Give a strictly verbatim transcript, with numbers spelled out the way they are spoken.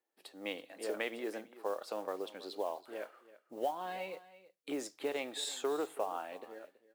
to me, and yeah. so maybe isn't for some of our listeners as well. Yeah. Why is getting certified